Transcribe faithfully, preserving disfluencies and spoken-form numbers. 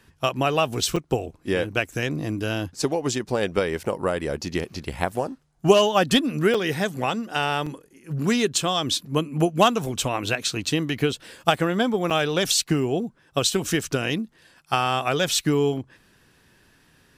Uh, my love was football yeah. back then. And uh, so what was your plan B, if not radio? Did you did you have one? Well, I didn't really have one. Um, weird times, wonderful times actually, Tim, because I can remember when I left school, I was still fifteen, uh, I left school